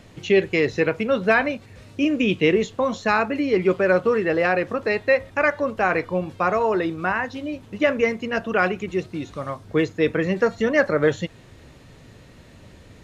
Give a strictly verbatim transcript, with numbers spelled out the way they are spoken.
Ricerche Serafino Zani invita i responsabili e gli operatori delle aree protette a raccontare con parole e immagini gli ambienti naturali che gestiscono. Queste presentazioni attraverso